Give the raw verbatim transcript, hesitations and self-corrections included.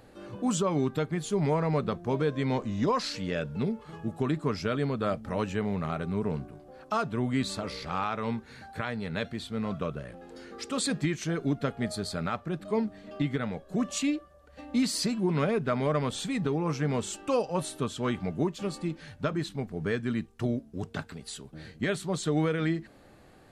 Uz ovu utakmicu moramo da pobedimo još jednu ukoliko želimo da prođemo u narednu rundu. A drugi sa žarom krajnje nepismeno dodaje: što se tiče utakmice sa Napretkom, igramo kući i sigurno je da moramo svi da uložimo sto posto svojih mogućnosti da bismo pobedili tu utakmicu. Jer smo se uverili